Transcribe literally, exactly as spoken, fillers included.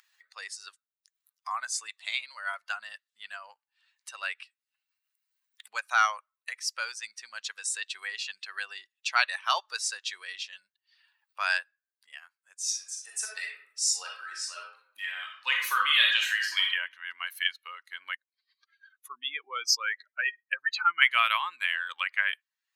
places of honestly pain where I've done it, you know, to like without exposing too much of a situation to really try to help a situation. But yeah, it's it's, it's a big slippery slope. Yeah, like for me, I just recently deactivated my Facebook, and like for me, it was like I every time I got on there, like I